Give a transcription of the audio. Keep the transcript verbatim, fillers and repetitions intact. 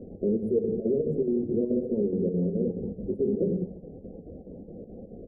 And he said, I want to learn something about it. He said, what?